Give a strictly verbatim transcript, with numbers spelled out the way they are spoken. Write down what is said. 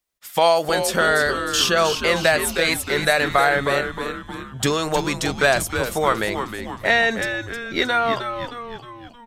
fall, winter show in that space, in that environment, doing what we do best, performing. And, you know,